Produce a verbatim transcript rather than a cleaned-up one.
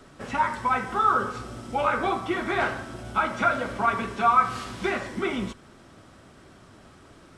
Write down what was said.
Attacked by birds! Well, I won't give in! I tell you, Private Dog, this means...